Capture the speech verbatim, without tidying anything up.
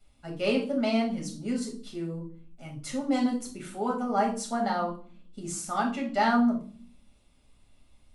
I gave the man his music cue, and two minutes before the lights went out, he sauntered down the